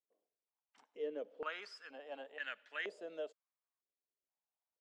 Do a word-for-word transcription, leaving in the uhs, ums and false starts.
in a place in a, in a, in a place in this